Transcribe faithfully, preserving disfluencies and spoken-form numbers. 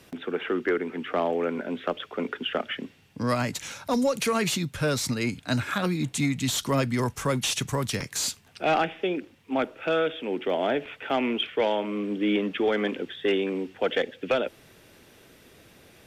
sort of through building control and, and subsequent construction. Right. And what drives you personally, and how do you describe your approach to projects? Uh, I think my personal drive comes from the enjoyment of seeing projects develop.